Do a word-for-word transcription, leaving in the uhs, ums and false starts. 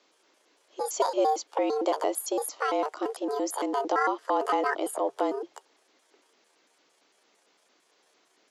He said he is praying that the ceasefire continues and the door for dialogue is open.